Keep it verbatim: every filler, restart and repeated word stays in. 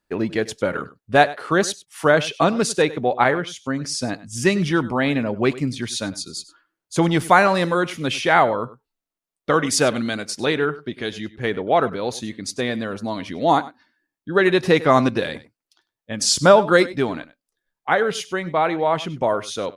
gets better. That crisp, fresh, unmistakable Irish Spring scent zings your brain and awakens your senses. So when you finally emerge from the shower, thirty-seven minutes later, because you pay the water bill so you can stay in there as long as you want, you're ready to take on the day and smell great doing it. Irish Spring Body Wash and Bar Soap.